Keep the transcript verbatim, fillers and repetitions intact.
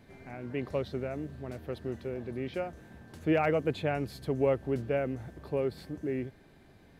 and being close to them when I first moved to Indonesia. So yeah, I got the chance to work with them closely